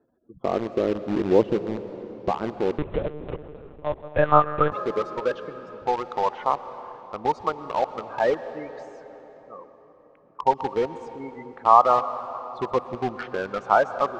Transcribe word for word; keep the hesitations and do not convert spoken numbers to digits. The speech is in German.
Fragen sein, die in Washington beantwortet werden. Wenn man möchte, dass Ovechkin diesen Vorrekord schafft, dann muss man ihm auch einen halbwegs konkurrenzfähigen Kader zur Verfügung stellen. Das heißt also,